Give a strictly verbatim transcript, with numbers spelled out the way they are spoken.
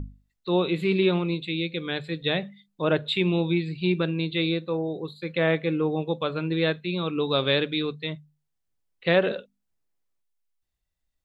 तो इसीलिए होनी चाहिए कि मैसेज जाए, और अच्छी मूवीज ही बननी चाहिए, तो उससे क्या है कि लोगों को पसंद भी आती हैं और लोग अवेयर भी होते हैं। खैर।